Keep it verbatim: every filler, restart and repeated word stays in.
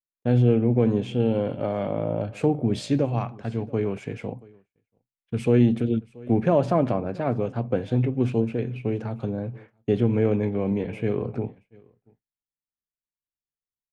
但是如果你是呃收股息的话，它就会有税收。就所以就是股票上涨的价格它本身就不收税，所以它可能也就没有那个免税额度。